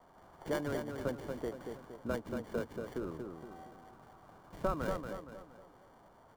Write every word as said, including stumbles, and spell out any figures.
January twenty-sixth, nineteen thirty-two. Summary.